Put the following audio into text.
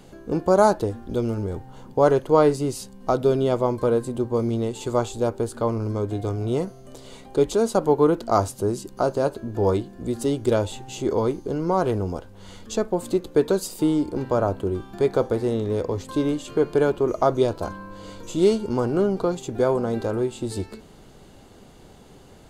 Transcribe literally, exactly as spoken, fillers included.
Împărate, domnul meu, oare tu ai zis, Adonia va împărăți după mine și va ședea pe scaunul meu de domnie? Că cel s-a pogorât astăzi, a tăiat boi, viței grași și oi în mare număr și a poftit pe toți fiii împăratului, pe căpetenile oștirii și pe preotul Abiatar. Și ei mănâncă și beau înaintea lui și zic: